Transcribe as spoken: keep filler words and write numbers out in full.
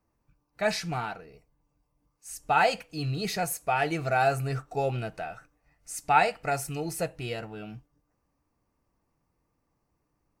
Кошмары. Спайк и Миша спали в разных комнатах. Спайк проснулся первым.